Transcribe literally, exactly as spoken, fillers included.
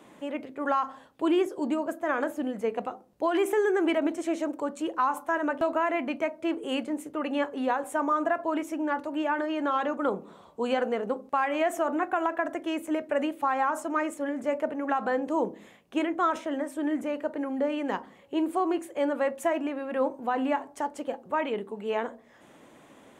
നേരിട്ടിട്ടുള്ള police ഉദ്യോഗസ്ഥനാണ് Sunil Jacob. പോലീസിൽ നിന്നും വിരമിച്ച ശേഷം കൊച്ചി ആസ്ഥാനമാക്കി സ്വകാര്യ ഡിറ്റക്റ്റീവ് ഏജൻസി തുടങ്ങിയ ഇയാൾ സമാന്തര പോലീസിംഗ് നടത്തുകയാണ് എന്ന ആരോപണവും ഉയർന്നിരുന്നു. പഴയ സ്വർണ്ണ കള്ളക്കടത്ത് കേസിലെ പ്രതി ഫയാസുമായി സുനിൽ ജേക്കബിനുള്ള ബന്ധവും കിരൺ മാർഷലിന് സുനിൽ ജേക്കബിനുണ്ട് എന്ന് ഇൻഫോമിക്സ് എന്ന വെബ്സൈറ്റിലെ വിവരവും വലിയ ചർച്ചയ്ക്ക് വഴിയൊരുക്കുകയാണ്.